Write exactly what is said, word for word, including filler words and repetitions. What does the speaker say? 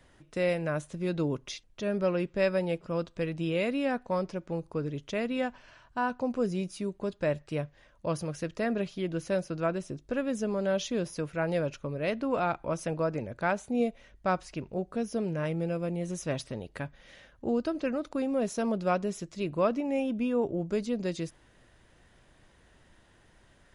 te nastavio da uči. Čembalo i pevanje kod Perdierija, kontrapunkt kod Ričerija, a kompoziciju kod Pertija. osmog septembra hiljadu sedamsto dvadeset prve. zamonašio se u Franjevačkom redu, a osam godina kasnije papskim ukazom naimenovan je za sveštenika. U tom trenutku imao je samo dvadeset tri godine i bio ubeđen da će